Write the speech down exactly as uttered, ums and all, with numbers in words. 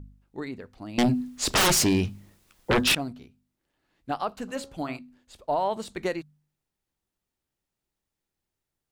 were either plain, spicy, or chunky. Now, up to this point, all the spaghetti